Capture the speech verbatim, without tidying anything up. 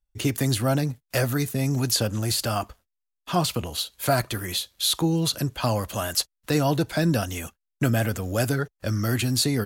keep things running, everything would suddenly stop. Hospitals, factories, schools, and power plants, they all depend on you. No matter the weather, emergency, or